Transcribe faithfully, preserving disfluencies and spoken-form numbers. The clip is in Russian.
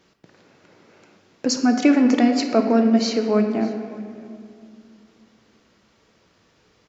посмотри в интернете погоду на сегодня